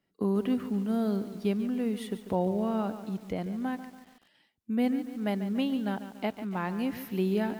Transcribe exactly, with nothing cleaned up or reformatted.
otte hundrede hjemløse borgere i Danmark, men man mener, at mange flere